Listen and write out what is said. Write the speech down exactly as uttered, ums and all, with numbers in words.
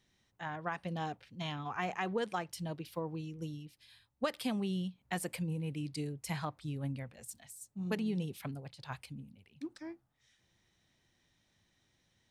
uh, wrapping up now, I, I would like to know before we leave, what can we as a community do to help you in your business? Mm-hmm. What do you need from the Wichita community? Okay.